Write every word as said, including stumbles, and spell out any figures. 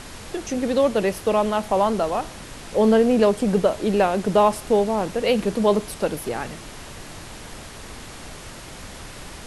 Çünkü bir de orada restoranlar falan da var. Onların illa o ki gıda, illa gıda stoğu vardır. En kötü balık tutarız yani.